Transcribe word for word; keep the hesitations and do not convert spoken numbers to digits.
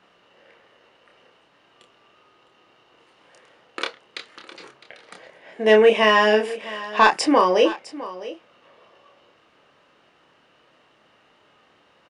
Then we have hot tamale.